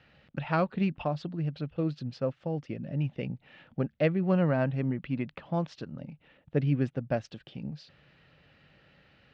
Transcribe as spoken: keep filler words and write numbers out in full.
But how could he possibly have supposed himself faulty in anything, when everyone around him repeated constantly that he was the best of kings?